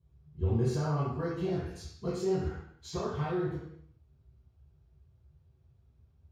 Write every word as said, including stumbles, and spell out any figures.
You'll miss out on great candidates like Sandra. Start hiring.